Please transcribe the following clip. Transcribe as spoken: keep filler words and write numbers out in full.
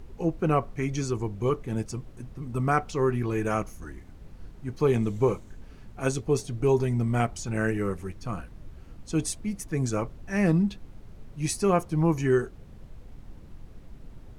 open up pages of a book and it's a, it, the map's already laid out for you. You play in the book, as opposed to building the map scenario every time. So it speeds things up, and you still have to move your